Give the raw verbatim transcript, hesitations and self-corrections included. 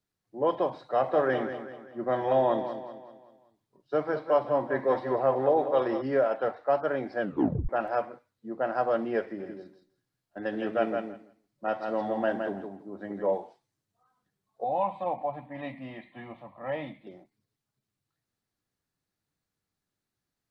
lot of scattering you can launch surface plasma because you have locally here at the scattering center you can have you can have a near field, and then you can match your momentum using those. Also, possibility is to use a grating.